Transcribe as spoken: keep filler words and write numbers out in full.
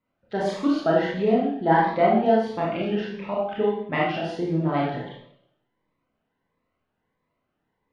Das Fußballspielen lernte Daniels beim englischen Topklub Manchester United.